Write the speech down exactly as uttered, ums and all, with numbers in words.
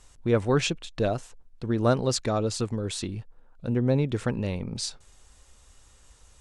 We have worshipped death, the relentless goddess of mercy, under many different names.